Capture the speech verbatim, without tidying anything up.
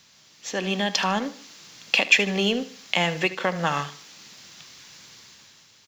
Selena Tan, Catherine Lim, and Vikram Nair.